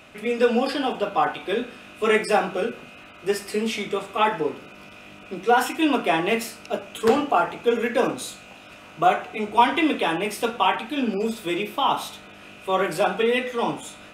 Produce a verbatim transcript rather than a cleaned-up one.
between the motion of the particle, for example, this thin sheet of cardboard. In classical mechanics, a thrown particle returns. But in quantum mechanics, the particle moves very fast. For example, electrons.